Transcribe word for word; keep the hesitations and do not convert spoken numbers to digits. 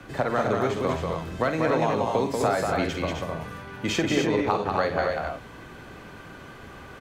cut around the wishbone, running it along both sides of each bone. You should be able to pop it right out.